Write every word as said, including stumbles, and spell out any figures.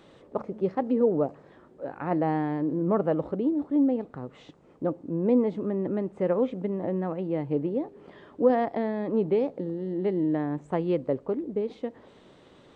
وقت اللي يخبي هو على المرضى الاخرين الاخرين ما يلقاوش. دونك من ما نتسرعوش بالنوعيه هذه، ونداء للصيادة الكل باش